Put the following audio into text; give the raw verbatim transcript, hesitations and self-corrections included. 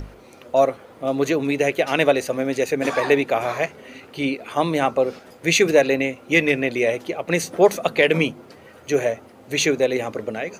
और मुझे उम्मीद है कि आने वाले समय में, जैसे मैंने पहले भी कहा है, कि हम यहाँ पर विश्वविद्यालय ने ये निर्णय लिया है कि अपनी स्पोर्ट्स अकेडमी जो है विश्वविद्यालय यहाँ पर बनाएगा।